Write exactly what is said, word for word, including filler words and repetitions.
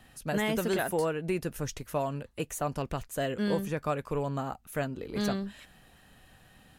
Nej, utan vi får, det är typ först till kvarn x antal platser mm. och försöka ha det corona-friendly liksom. Mm.